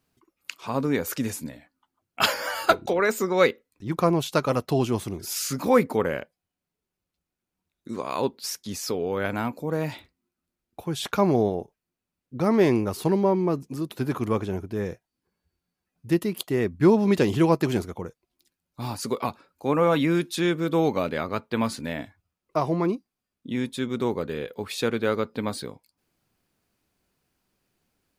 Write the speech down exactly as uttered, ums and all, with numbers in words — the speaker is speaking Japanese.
ハードウェア好きですね。これすごい。床の下から登場するんです。すごいこれ。うわ、好きそうやな、これ。これしかも、画面がそのまんまずっと出てくるわけじゃなくて、出てきて屏風みたいに広がっていくじゃないですか、これ。あ、すごい。あ、これは YouTube 動画で上がってますね。あ、ほんまに？ YouTube 動画でオフィシャルで上がってますよ。